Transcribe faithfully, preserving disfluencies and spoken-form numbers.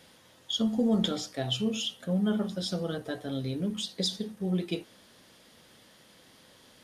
Són comuns els casos que un error de seguretat en Linux és fet públic i